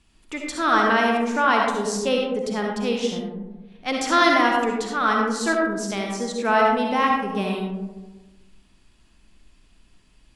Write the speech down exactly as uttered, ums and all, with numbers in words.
After time I have tried to escape the temptation, and time after time the circumstances drive me back again.